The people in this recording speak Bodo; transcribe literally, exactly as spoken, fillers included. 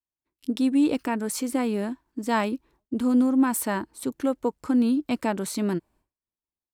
गिबि एकादशि जायो, जाय धनुरमासा शुक्ल पक्षनि एकादशिमोन।